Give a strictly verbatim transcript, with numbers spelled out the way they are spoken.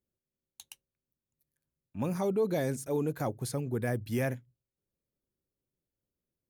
Mun hau dogayen tsaunuka kusan guda biyar.